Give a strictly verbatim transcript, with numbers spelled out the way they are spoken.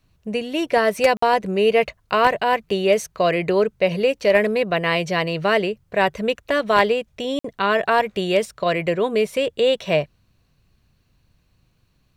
Delhi Ghaziabad Meerut RRTS corridor पहले चरण में बनाए जाने वाले प्राथमिकता वाले तीन आरआरटीएस कॉरिडोरों में से एक है।